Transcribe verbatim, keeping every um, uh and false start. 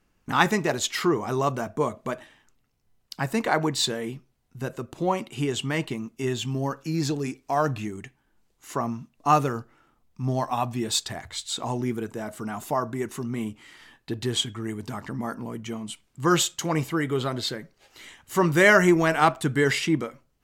Now, I think that is true. I love that book, but I think I would say that the point he is making is more easily argued from other more obvious texts. I'll leave it at that for now. Far be it from me to disagree with Doctor Martyn Lloyd-Jones. Verse twenty-three goes on to say, "From there he went up to Beersheba,